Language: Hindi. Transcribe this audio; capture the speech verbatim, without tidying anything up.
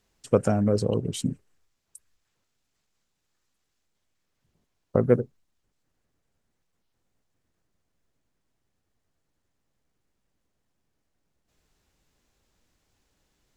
पता है बस, और कुछ नहीं। अगर